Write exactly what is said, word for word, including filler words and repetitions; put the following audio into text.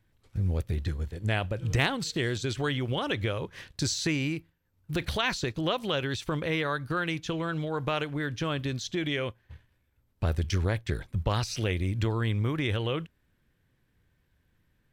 and what they do with it. Now, but downstairs is where you want to go to see the classic Love Letters from A R. Gurney. To learn more about it, we're joined in studio by the director, the boss lady, Doreen Moody. Hello.